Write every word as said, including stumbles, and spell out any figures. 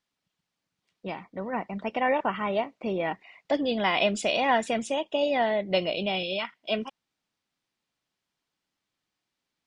Dạ, đúng rồi, em thấy cái đó rất là hay á. Thì à, tất nhiên là em sẽ à, xem xét cái à, đề nghị này á. Em